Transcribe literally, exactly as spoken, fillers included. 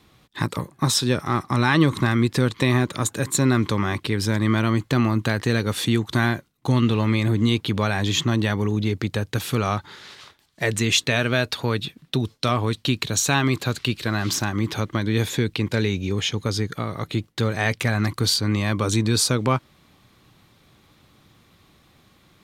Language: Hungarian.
Hát az, hogy a, a lányoknál mi történhet, azt egyszerűen nem tudom elképzelni, mert amit te mondtál, tényleg a fiúknál gondolom én, hogy Nyéki Balázs is nagyjából úgy építette föl a edzéstervet, hogy tudta, hogy kikre számíthat, kikre nem számíthat, majd ugye főként a légiósok, azok, akiktől el kellene köszönni ebbe az időszakba.